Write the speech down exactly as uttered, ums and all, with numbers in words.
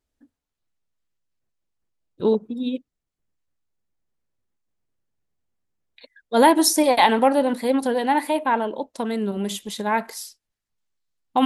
وفي والله بصي، انا برضه اللي مخليني متردده ان انا خايفه على القطه منه، مش مش العكس.